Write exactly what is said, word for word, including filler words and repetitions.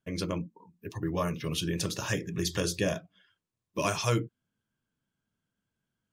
things. And they probably won't, to be honest with you, in terms of the hate that these players get. But I hope